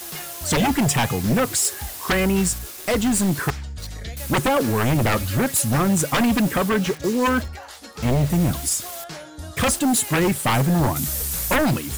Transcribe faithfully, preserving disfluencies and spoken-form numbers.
so you can tackle nooks, crannies, edges, and curves without worrying about drips, runs, uneven coverage, or anything else. Custom Spray five in one, only